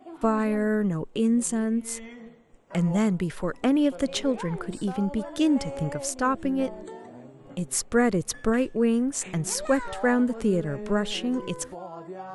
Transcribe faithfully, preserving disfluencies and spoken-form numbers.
fire, no incense. And then, before any of the children could even begin to think of stopping it, it spread its bright wings and swept round the theater, brushing its